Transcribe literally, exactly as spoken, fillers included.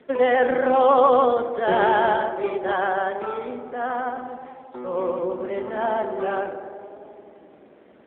derrota y danita sobre la